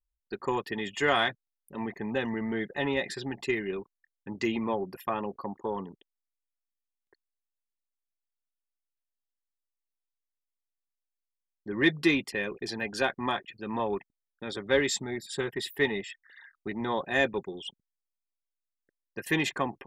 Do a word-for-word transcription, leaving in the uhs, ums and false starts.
the coating is dry, and we can then remove any excess material and demold the final component. The rib detail is an exact match of the mould and has a very smooth surface finish with no air bubbles. The finished comp